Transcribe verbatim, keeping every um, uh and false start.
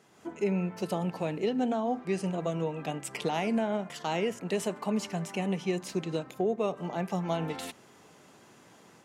Im Posaunenchor in Ilmenau. Wir sind aber nur ein ganz kleiner Kreis und deshalb komme ich ganz gerne hier zu dieser Probe, um einfach mal mit